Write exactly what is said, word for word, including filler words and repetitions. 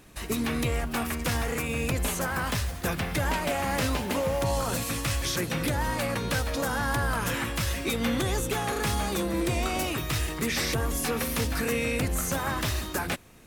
И не повторится такая любовь, сжигает дотла, и мы сгораем в ней без шансов укрыться.